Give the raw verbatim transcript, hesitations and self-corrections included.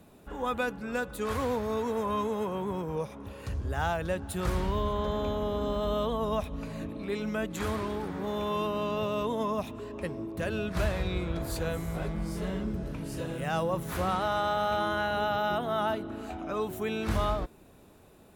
وبد لا تروح لا لا تروح للمجروح انت البلسم يا وفاي عوف الماء.